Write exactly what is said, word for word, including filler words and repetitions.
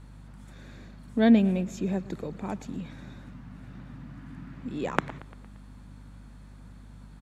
Running makes you have to go potty. Yeah.